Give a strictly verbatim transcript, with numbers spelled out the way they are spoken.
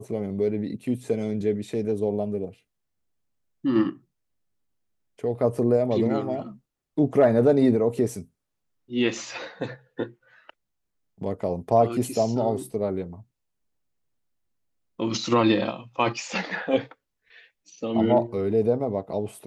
hatırlamıyorum. Böyle bir iki üç sene önce bir şeyde zorlandılar. Hmm, Çok hatırlayamadım bilmiyorum ama ya. Ukrayna'dan iyidir o kesin. Yes. Bakalım Pakistan mı Pakistan, Avustralya mı? Avustralya ya. Pakistan. Ama Sanmıyorum. öyle deme bak Avustralya